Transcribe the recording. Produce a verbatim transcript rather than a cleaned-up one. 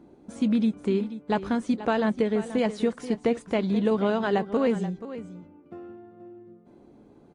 Sensibilité, la principale intéressée assure que ce texte allie l'horreur à la poésie.